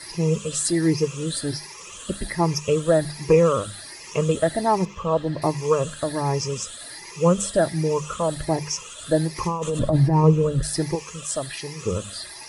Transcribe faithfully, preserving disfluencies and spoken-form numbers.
to a series of uses, it becomes a rent bearer, and the economic problem of rent arises, one step more complex than the problem of valuing simple consumption goods.